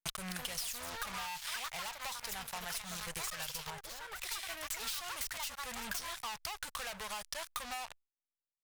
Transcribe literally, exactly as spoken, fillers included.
communication, comment elle apporte l'information au niveau des collaborateurs. Hicham, est-ce que tu peux nous dire, en tant que collaborateur, comment